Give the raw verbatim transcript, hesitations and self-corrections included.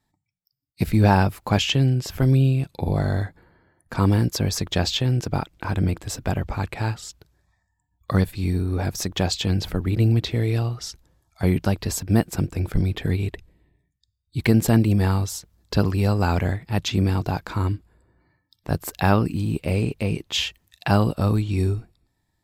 If you have questions for me or comments or suggestions about how to make this a better podcast, or if you have suggestions for reading materials, or you'd like to submit something for me to read, you can send emails to leahlowder at gmail dot com. That's L E A H L O U